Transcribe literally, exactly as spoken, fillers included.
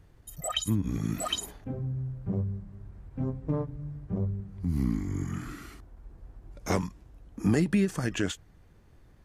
Hmm. Hmm. Um, maybe if I just